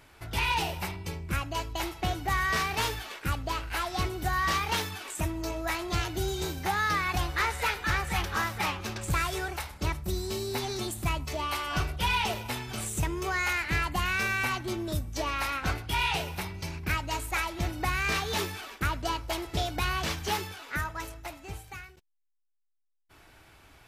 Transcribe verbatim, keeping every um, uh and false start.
Ada tempe goreng, ada ayam goreng, semuanya digoreng. Oseng, oseng, oseng. Sayurnya pilih saja. Oke. Semua ada di meja. Oke. Ada sayur bayam, ada tempe bacem, awas pedesan.